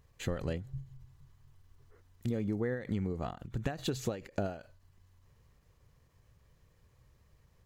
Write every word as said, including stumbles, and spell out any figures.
shortly. You know, you wear it and you move on. But that's just like a